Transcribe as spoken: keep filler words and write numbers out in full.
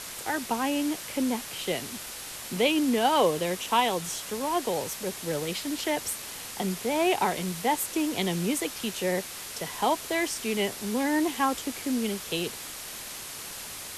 are buying connection. They know their child struggles with relationships, and they are investing in a music teacher to help their student learn how to communicate